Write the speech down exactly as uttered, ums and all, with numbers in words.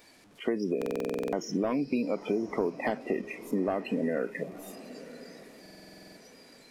president has long been a political tactic in Latin America.